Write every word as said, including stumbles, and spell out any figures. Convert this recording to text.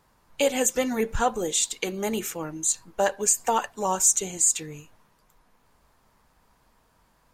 It has been republished in many forms, but was thought lost to history.